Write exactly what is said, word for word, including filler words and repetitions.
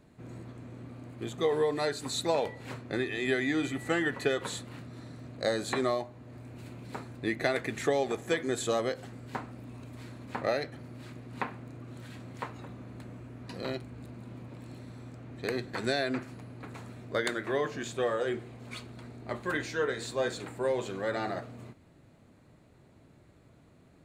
Just go real nice and slow, and you know, use your fingertips as you know. You kind of control the thickness of it, right? Okay. Okay, and then, like in the grocery store, they, I'm pretty sure they slice it frozen right on a